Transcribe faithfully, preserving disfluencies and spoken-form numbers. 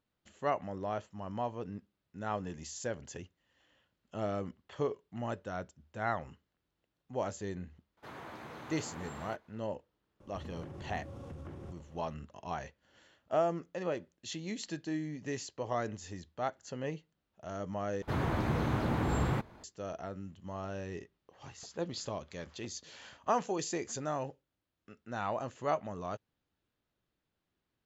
throughout my life, my mother, now nearly seventy, um, put my dad down. What, as in dissing him, right? Not like a pet with one eye. Um, anyway, she used to do this behind his back to me. Uh, my sister and my... Let me start again. Jeez. I'm forty-six, and now, now and throughout my life,